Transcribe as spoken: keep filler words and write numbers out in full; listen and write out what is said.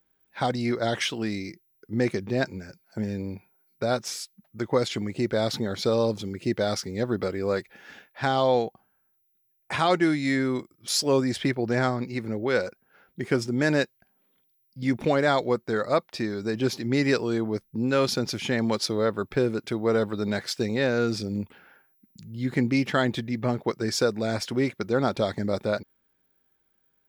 how do you actually make a dent in it? I mean, that's the question we keep asking ourselves, and we keep asking everybody, like, how, how do you slow these people down even a whit? Because the minute you point out what they're up to, they just immediately, with no sense of shame whatsoever, pivot to whatever the next thing is. And you can be trying to debunk what they said last week, but they're not talking about that.